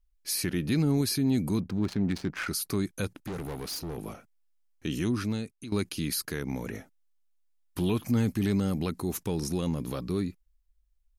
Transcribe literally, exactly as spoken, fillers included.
Середина осени, год восемьдесят шестой от первого слова. Южно-Илокийское море. Плотная пелена облаков ползла над водой,